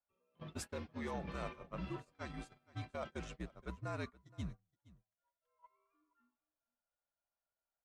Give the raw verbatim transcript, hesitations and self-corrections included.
Występują Beata Bandurska, Józef Kanika, Elżbieta Bednarek i inni.